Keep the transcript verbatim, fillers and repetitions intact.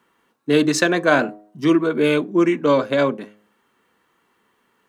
Leydi Senegal julɓe ɓe ɓuri ɗo hewde.